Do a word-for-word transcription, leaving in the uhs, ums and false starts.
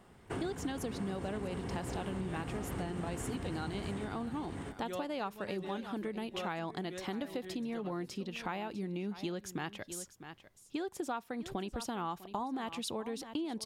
Helix knows there's no better way to test out a new mattress than by sleeping on it in your own home. That's why they offer a one hundred night trial and a ten to fifteen year warranty to try out your new Helix mattress. Helix is offering twenty percent off all mattress orders and